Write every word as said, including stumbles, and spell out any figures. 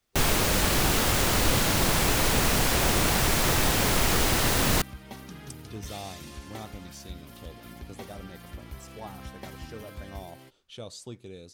Design. We're not going to be seeing them kill them because they got to make a fucking splash. They got to show that thing off, show how sleek it is.